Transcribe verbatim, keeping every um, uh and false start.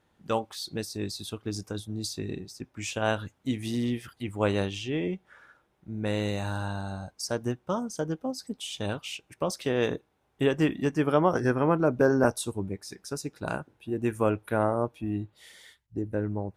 Donc, mais c'est c'est sûr que les États-Unis, c'est c'est plus cher y vivre, y voyager. Mais euh, ça dépend, ça dépend ce que tu cherches. Je pense que il y a des, il y a des vraiment, il y a vraiment de la belle nature au Mexique, ça c'est clair. Puis il y a des volcans, puis des belles montagnes.